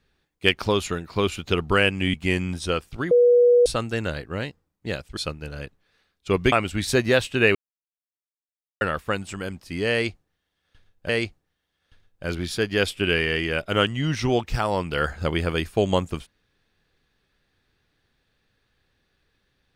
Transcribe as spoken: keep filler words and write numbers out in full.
get closer and closer to the brand new begins uh, three Sunday night, right? Yeah, three Sunday night. So a big time, as we said yesterday, and our friends from M T A, a, as we said yesterday, a uh, an unusual calendar that we have a full month of